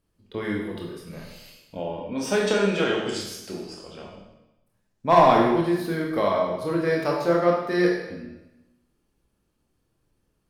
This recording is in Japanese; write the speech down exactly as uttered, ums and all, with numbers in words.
ということですね。ああ、再チャレンジは翌日ってことですか、じゃあ。まあ、翌日というか、それで立ち上がって、うん、